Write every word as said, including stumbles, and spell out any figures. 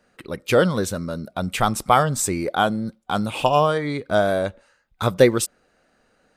like journalism and, and transparency, and and how uh, have they responded